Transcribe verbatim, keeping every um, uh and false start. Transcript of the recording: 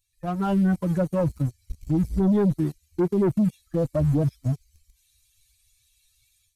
профессиональная подготовка, инструменты и политическая поддержка.